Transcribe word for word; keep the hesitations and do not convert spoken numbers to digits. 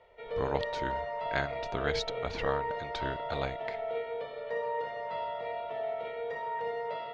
Borotu, and the rest are thrown into a lake.